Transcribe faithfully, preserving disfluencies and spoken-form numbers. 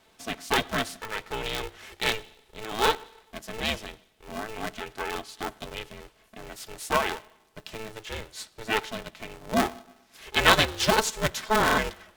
It's like Cypress or Iconium, and you know what? That's amazing. More and more Gentiles start believing in this Messiah, the King of the Jews, who's actually the King of the world. And now they've just returned